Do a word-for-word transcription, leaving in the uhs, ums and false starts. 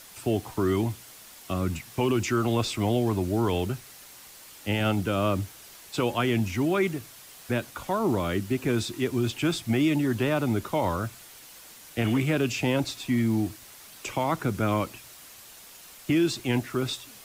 full crew, uh, photojournalists from all over the world. And uh, so I enjoyed that car ride because it was just me and your dad in the car, and we had a chance to talk about his interest